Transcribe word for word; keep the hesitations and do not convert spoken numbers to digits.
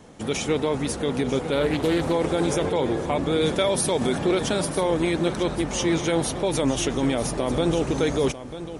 do środowisk L G B T i do jego organizatorów, aby te osoby, które często niejednokrotnie przyjeżdżają spoza naszego miasta, będą tutaj gośćmi, będą